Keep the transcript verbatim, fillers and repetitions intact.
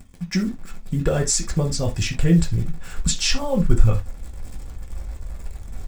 Jude, who died six months after she came to me, was charmed with her.